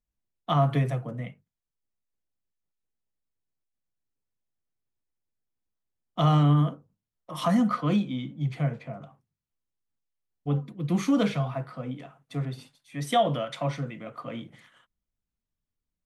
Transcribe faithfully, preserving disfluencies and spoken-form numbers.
啊，对，在国内。嗯，好像可以一片儿一片儿的。我我读书的时候还可以啊，就是学学校的超市里边儿可以。